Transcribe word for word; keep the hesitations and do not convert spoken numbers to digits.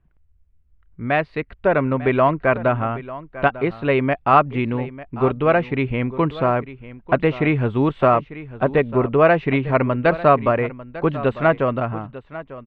ਮੈਂ ਸਿੱਖ ਧਰਮ ਨੂੰ ਬਿਲੋਂਗ ਕਰਦਾ ਹਾਂ, ਤਾਂ ਇਸ ਲਈ ਮੈਂ ਆਪ ਜੀ ਨੂੰ ਗੁਰਦੁਆਰਾ ਸ਼੍ਰੀ ਹੇਮਕੁੰਟ ਸਾਹਿਬ ਅਤੇ ਸ਼੍ਰੀ ਹਜ਼ੂਰ ਸਾਹਿਬ ਅਤੇ ਗੁਰਦੁਆਰਾ ਸ਼੍ਰੀ ਹਰਿਮੰਦਰ ਸਾਹਿਬ ਬਾਰੇ ਕੁਝ ਦੱਸਣਾ ਚਾਹੁੰਦਾ ਹਾਂ।